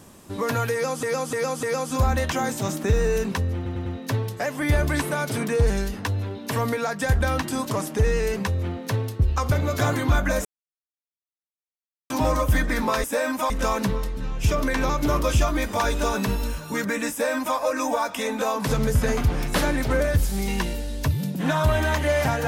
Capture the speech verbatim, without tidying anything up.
But now they also, they also, they also, they also how they try sustain. Every, every Saturday, from Ilaja down to Costain. I beg no carry my blessing. Tomorrow fi be my same fighton. Show me love, no go show me python. We be the same for Oluwa Kingdom. So me say, celebrate me. Now when I day